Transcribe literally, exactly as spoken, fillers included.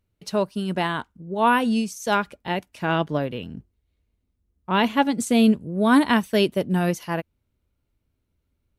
talking about why you suck at carb loading. I haven't seen one athlete that knows how to